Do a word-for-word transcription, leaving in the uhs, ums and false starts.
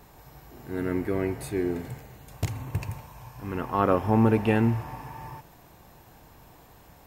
And then I'm going to, I'm going to auto home it again.